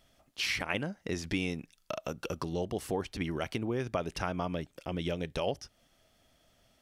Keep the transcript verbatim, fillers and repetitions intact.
China as being a, a global force to be reckoned with by the time I'm a I'm a young adult.